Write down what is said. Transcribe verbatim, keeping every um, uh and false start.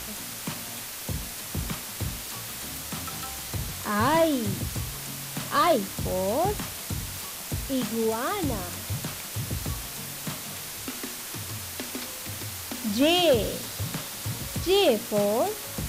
I. I for iguana. J. J for